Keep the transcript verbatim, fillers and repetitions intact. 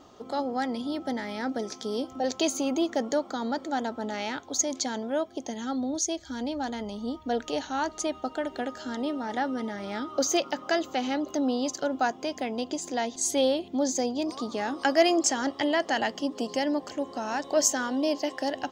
रुका हुआ नहीं बनाया बल्कि बल्कि सीधी कद्दो कामत वाला बनाया। उसे जानवरों की तरह मुंह से खाने वाला नहीं बल्कि हाथ से पकड़ कर खाने वाला बनाया। उसे अक्ल, फहम, तमीज और बातें करने की सलाहियत से मुज़य्यन किया। अगर इंसान अल्लाह ताला की दीगर मखलूकात को सामने रखकर